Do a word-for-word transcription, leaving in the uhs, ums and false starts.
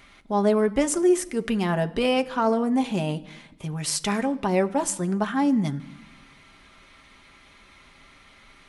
While they were busily scooping out a big hollow in the hay, they were startled by a rustling behind them.